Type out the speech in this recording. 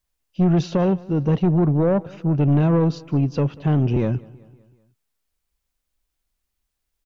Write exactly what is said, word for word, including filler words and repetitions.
He resolved that he would walk through the narrow streets of Tangier.